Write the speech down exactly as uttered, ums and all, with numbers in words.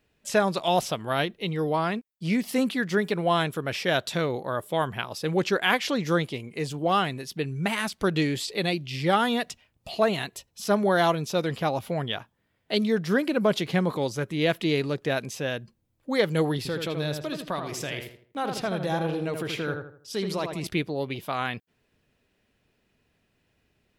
Sounds awesome, right? In your wine? You think you're drinking wine from a chateau or a farmhouse, and what you're actually drinking is wine that's been mass-produced in a giant plant somewhere out in Southern California. And you're drinking a bunch of chemicals that the F D A looked at and said, we have no research, research on this, this but it's probably safe. safe. Not, Not a ton of data to know for sure. Seems like these people will be fine.